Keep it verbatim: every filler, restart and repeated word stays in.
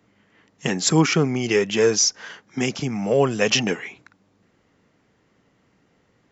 and social media just make him more legendary.